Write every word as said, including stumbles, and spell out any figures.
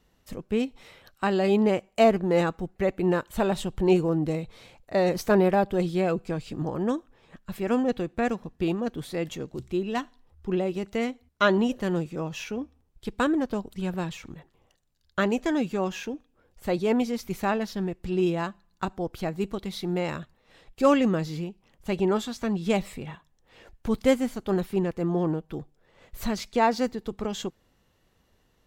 άνθρωποι, αλλά είναι έρμεα που πρέπει να θαλασσοπνίγονται ε, στα νερά του Αιγαίου και όχι μόνο. Αφιερώνουμε το υπέροχο ποίημα του Σέρτζιο Κουτίλα που λέγεται «Αν ήταν ο γιος σου» και πάμε να το διαβάσουμε. «Αν ήταν ο γιος σου, θα γέμιζε στη θάλασσα με πλοία από οποιαδήποτε σημαία και όλοι μαζί θα γινόσασταν γέφυρα. Ποτέ δεν θα τον αφήνατε μόνο του. Θα σκιάζετε το πρόσωπο